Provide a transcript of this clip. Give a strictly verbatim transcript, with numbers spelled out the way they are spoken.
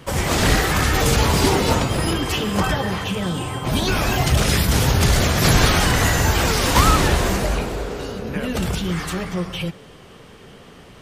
Blue team double kill. Blue team triple kill.